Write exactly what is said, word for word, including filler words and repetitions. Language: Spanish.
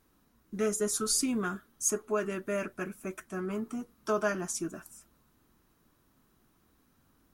Desde su cima se puede ver perfectamente toda la ciudad.